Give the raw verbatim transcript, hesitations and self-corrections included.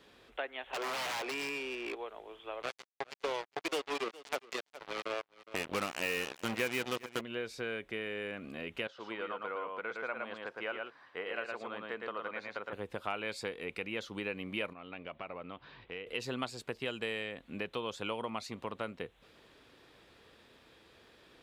montaña salí y bueno, pues la verdad que un poquito, un poquito duro, eh, bueno, eh, son ya diez los miles eh, que, eh, que has subido, ¿no? Pero, pero este era muy especial, eh, era el segundo intento, lo tenías entre cejas y cejales, eh, quería subir en invierno al Nanga Parbat, ¿no? Eh, ¿Es el más especial de, de todos, el logro más importante?